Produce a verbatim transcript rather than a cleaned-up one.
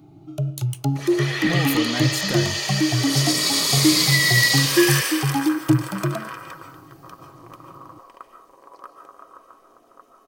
More for night sky.